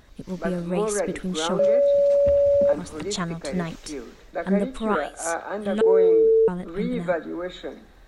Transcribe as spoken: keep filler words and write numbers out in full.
It will be a race between children across the channel tonight, and the prize, undergoing re-evaluation